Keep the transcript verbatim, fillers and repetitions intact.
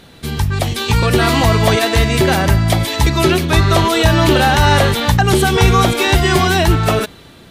Con amor voy a dedicar y con respeto voy a nombrar a los amigos que llevo dentro.